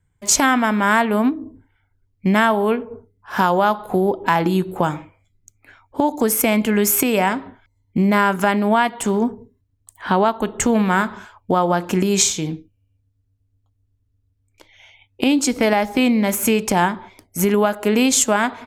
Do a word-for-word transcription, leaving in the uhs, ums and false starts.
Chama maalum nao hawakualikwa. Huku Saint Lucia na Vanuatu hawakutuma wawakilishi. Nchi thelathini na sita ziliwakilishwa